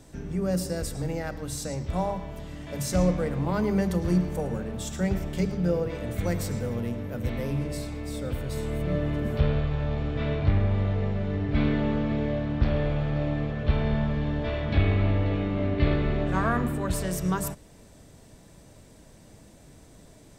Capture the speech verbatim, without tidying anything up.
U S S Minneapolis Saint Paul and celebrate a monumental leap forward in strength, capability, and flexibility of the Navy's surface fleet. Our armed forces must